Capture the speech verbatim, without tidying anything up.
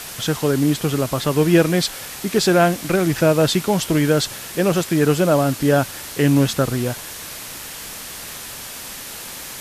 Consejo de Ministros del pasado viernes y que serán realizadas y construidas en los astilleros de Navantia, en nuestra ría.